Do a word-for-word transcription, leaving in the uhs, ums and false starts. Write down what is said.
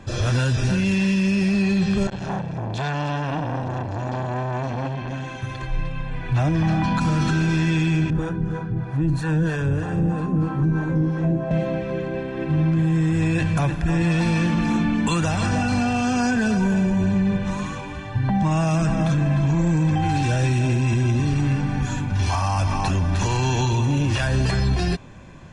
लंकादीप विजय में अपे उदार मातृभूमि आई मातृभूमि आई